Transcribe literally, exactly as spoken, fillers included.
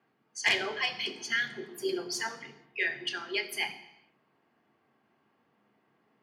細佬喺屏山紅字路修聯養咗一隻